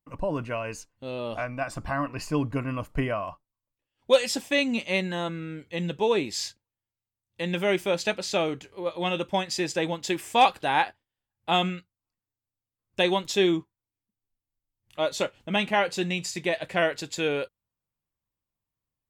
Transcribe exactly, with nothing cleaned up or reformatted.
apologise, uh. and that's apparently still good enough P R. Well, it's a thing in um in The Boys. In the very first episode, one of the points is they want to fuck that. Um, they want to. Uh, sorry, the main character needs to get a character to